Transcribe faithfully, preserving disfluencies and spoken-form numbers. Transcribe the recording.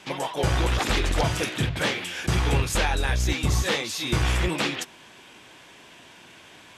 Morocco, go just to get it, go out, play through the pain. People on the sideline see you saying shit. You don't need to